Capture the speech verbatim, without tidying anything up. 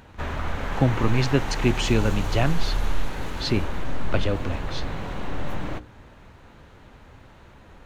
Compromís d'adscripció de mitjans? Sí, vegeu plecs.